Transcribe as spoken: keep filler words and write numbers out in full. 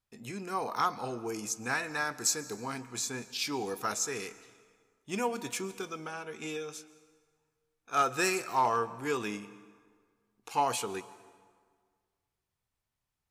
You know I'm always ninety-nine percent to one hundred percent sure if I say it. You know what the truth of the matter is? Uh, they are really partially